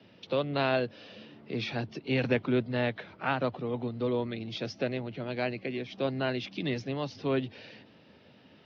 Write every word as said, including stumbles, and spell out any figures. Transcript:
annál, és hát érdeklődnek, árakról gondolom, én is ezt tenném, hogyha megállnék egy-egy standnál, és kinézném azt, hogy